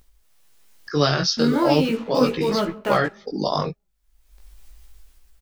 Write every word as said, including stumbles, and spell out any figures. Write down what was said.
Glass has all the qualities required for long